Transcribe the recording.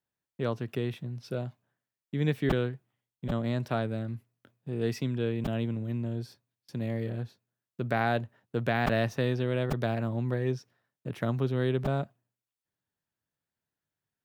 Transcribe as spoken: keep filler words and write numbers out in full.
the altercation. So even if you're, you know, anti them, they, they seem to not even win those scenarios. The bad, the bad essays or whatever, bad hombres that Trump was worried about.